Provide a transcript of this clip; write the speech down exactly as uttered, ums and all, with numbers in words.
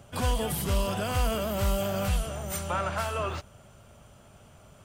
افتادم من حلال